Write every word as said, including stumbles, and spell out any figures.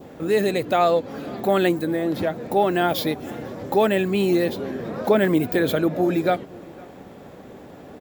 Desde el Estado, con la Intendencia, con ACE, con el MIDES, con el Ministerio de Salud Pública.